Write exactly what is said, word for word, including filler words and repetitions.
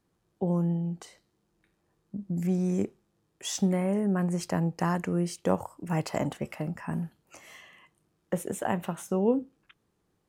und wie schnell man sich dann dadurch doch weiterentwickeln kann. Es ist einfach so,